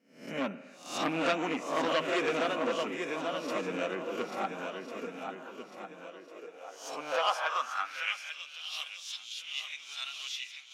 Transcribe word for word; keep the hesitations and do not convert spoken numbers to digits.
삼장군이 사로잡히게 된다는 것을 세대나를 세대나를 세대나를 손자가 살던